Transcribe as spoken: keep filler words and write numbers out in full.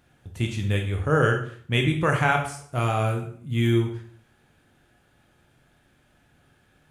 teaching that you heard. Maybe perhaps uh, you